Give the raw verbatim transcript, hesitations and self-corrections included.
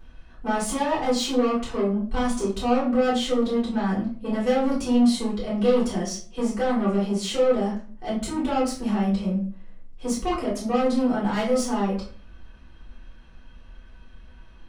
Marcella, as she walked home, passed a tall, broad-shouldered man in a velveteen suit and gaiters, his gun over his shoulder, and two dogs behind him, his pockets bulging on either side.